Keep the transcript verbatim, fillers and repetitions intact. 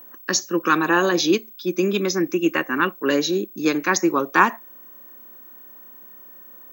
Es proclamarà elegit qui tingui més antiguitat en el Col·legi i, en cas d'igualtat,